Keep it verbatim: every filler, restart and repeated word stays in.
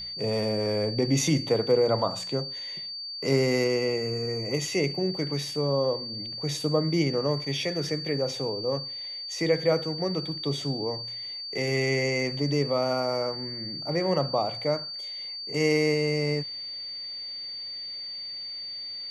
eh, babysitter, però era maschio. E, e sì, comunque questo, questo bambino, no, crescendo sempre da solo, si era creato un mondo tutto suo e vedeva, mm, aveva una barca e